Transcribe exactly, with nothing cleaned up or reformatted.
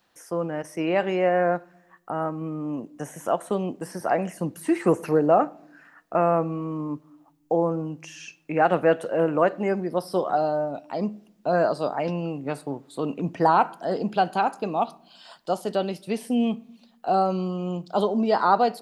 So 'ne Serie, ähm, das ist auch so 'n das ist eigentlich so 'n Psychothriller. Ähm, und ja, da wird, äh, Leuten irgendwie was so, äh, ein äh, also ein ja, so so 'n Implat äh, Implantat gemacht, dass sie dann nicht wissen ähm, also um ihr Arbeits